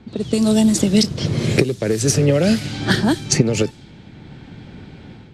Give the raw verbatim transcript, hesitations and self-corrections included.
Pero tengo ganas de verte. ¿Qué le parece, señora? Ajá. Si nos retiramos.